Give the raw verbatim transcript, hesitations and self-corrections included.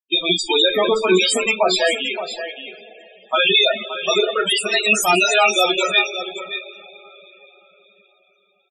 क्योंकि परमेश्वर की भाषा है। अगर परमेश्वर ने इंसानों के नाल गल करदे